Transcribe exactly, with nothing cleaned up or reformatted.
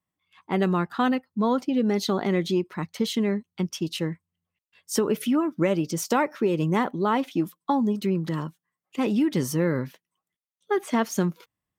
and a Marconic multidimensional energy practitioner and teacher. So if you're ready to start creating that life you've only dreamed of, that you deserve, let's have some